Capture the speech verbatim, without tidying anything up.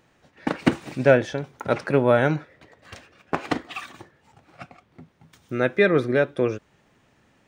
Дальше открываем. На первый взгляд тоже